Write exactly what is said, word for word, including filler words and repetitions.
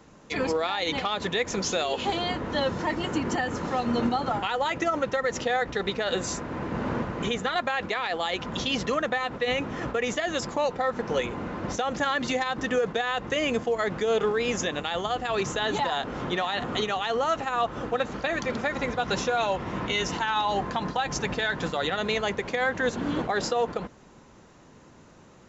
Right, he contradicts himself. He hid the pregnancy test from the mother. I like Dylan McDermott's character because he's not a bad guy. Like, he's doing a bad thing, but he says this quote perfectly. Sometimes you have to do a bad thing for a good reason, and I love how he says yeah. that. You know, I you know I love how one of the favorite things, favorite things about the show is how complex the characters are. You know what I mean? Like the characters mm-hmm. are so complex.